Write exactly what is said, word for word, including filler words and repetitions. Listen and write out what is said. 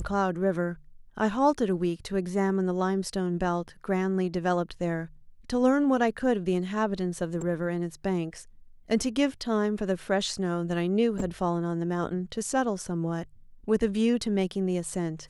Cloud River, I halted a week to examine the limestone belt grandly developed there, to learn what I could of the inhabitants of the river and its banks, and to give time for the fresh snow that I knew had fallen on the mountain to settle somewhat, with a view to making the ascent.